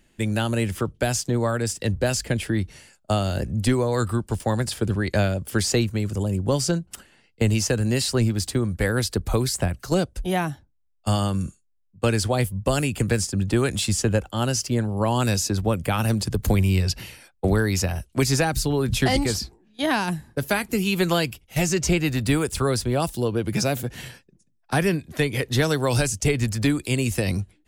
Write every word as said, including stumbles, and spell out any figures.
being nominated for Best New Artist and Best Country uh, Duo or Group Performance for the re, uh, for Save Me with Lainey Wilson. And he said initially he was too embarrassed to post that clip. Yeah. Um, but his wife, Bunny, convinced him to do it. And she said that honesty and rawness is what got him to the point he is, where he's at, which is absolutely true. And because yeah, the fact that he even like hesitated to do it throws me off a little bit because I've, I didn't think Jelly Roll hesitated to do anything.